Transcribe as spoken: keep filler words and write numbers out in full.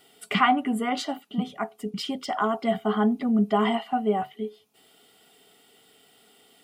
Es ist keine gesellschaftlich akzeptierte Art der Verhandlung und daher verwerflich.